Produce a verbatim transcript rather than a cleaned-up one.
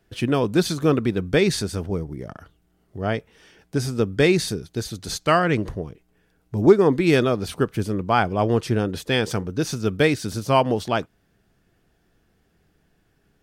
But you know, this is going to be the basis of where we are, right? This is the basis. This is the starting point. But we're going to be in other scriptures in the Bible. I want you to understand something, but this is the basis. It's almost like